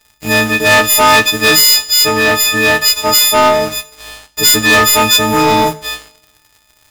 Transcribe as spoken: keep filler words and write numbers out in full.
Remember the outside to this, select the X plus five. This will be our function now.